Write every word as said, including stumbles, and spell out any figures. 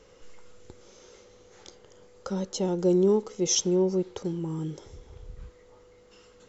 катя огонек вишневый туман